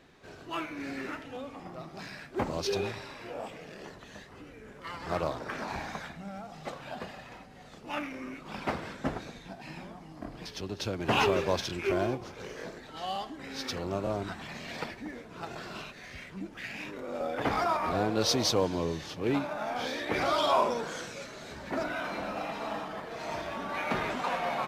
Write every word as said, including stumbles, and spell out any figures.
Austin. Not on. Still determined to try a Boston Crab. Still not on. And a seesaw move. Three.